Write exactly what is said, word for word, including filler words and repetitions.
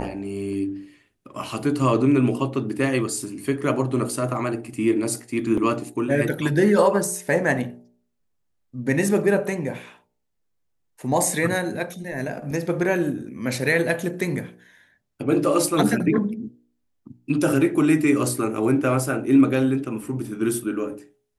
يعني حاططها ضمن المخطط بتاعي، بس الفكرة برضو نفسها اتعملت كتير، ناس كتير دلوقتي في كل هي حتة. تقليديه اه، بس فاهم يعني بنسبه كبيره بتنجح. في مصر هنا الاكل لا، بنسبه كبيره مشاريع الاكل بتنجح. طب انت اصلا عندك خريج، برضه. انت خريج كلية ايه اصلا، او انت مثلا ايه المجال اللي انت المفروض بتدرسه دلوقتي؟